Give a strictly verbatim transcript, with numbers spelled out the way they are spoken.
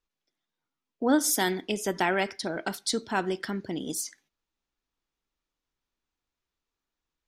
Wilson is a director of two public companies.